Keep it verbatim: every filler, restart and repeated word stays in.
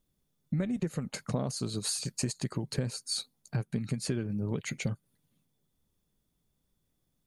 Many different classes of statistical tests have been considered in the literature.